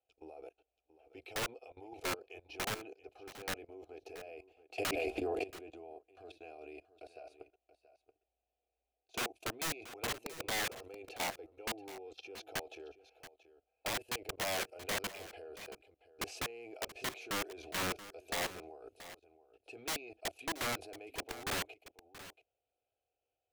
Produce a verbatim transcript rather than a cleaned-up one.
Love it. Become a mover and join the personality movement today. Take your individual personality assessment. So for me, when I think about our main topic, no rules, just culture, I think about another comparison. The saying, a picture is worth a thousand words. To me, a few words that make up a look